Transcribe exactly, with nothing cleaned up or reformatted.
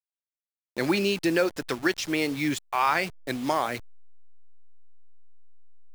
And we need to note that the rich man used I and my